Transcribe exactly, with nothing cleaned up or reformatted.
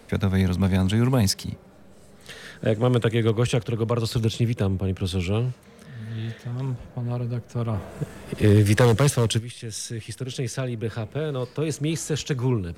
Światowej rozmawia Andrzej Urbański. A jak mamy takiego gościa, którego bardzo serdecznie witam, panie profesorze. Witam pana redaktora. Witamy państwa oczywiście z historycznej sali B H P. No, to jest miejsce szczególne.